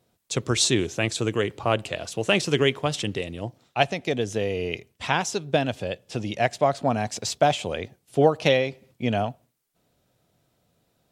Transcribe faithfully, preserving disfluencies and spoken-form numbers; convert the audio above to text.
to pursue? Thanks for the great podcast. Well, thanks for the great question, Daniel. I think it is a passive benefit to the Xbox One X, especially four K, you know,